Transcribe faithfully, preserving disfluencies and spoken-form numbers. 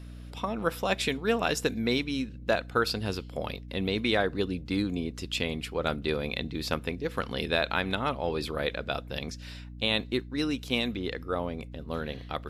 upon reflection, realize that maybe that person has a point, and maybe I really do need to change what I'm doing and do something differently, that I'm not always right about things, and it really can be a growing and learning opportunity.